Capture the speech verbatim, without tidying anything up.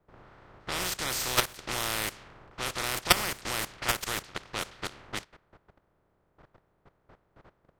I'm just gonna select my weapon. I apply my, my patch right to the clip.